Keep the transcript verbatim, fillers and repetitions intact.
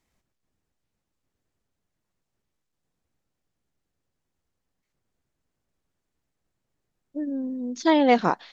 อืมใช่เลยค่ะ